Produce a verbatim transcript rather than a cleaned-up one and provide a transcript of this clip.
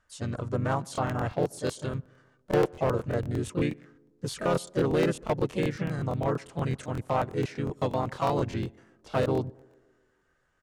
of the Mount Sinai Health System, both part of MedNewsWeek, discussed their latest publication in the March twenty twenty-five issue of Oncology titled